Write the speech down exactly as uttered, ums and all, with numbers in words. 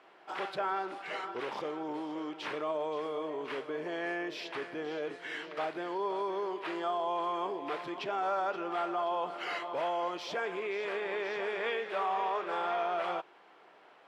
خوتن رخ او چراغ بهشت دل، قد او قیامت کربلا با شهیدانه.